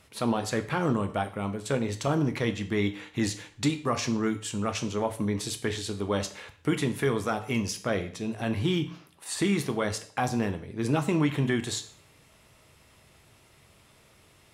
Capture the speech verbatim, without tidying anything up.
some might say paranoid background, but certainly his time in the K G B, his deep Russian roots, and Russians have often been suspicious of the West. Putin feels that in spades, and, and he sees the West as an enemy. There's nothing we can do to